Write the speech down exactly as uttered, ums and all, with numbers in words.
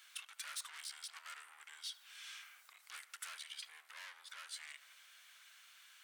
So the task always is, no matter who it is, like the guys you just named, all those guys, he